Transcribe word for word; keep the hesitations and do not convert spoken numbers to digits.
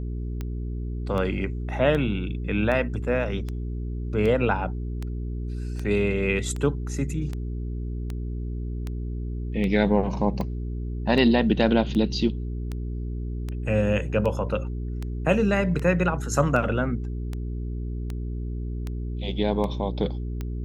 طيب هل اللاعب بتاعي بيلعب في ستوك سيتي؟ إجابة خاطئة. هل اللاعب بتاعي بيلعب في لاتسيو؟ آه، إجابة خاطئة. هل اللاعب بتاعي بيلعب في ساندرلاند؟ إجابة خاطئة.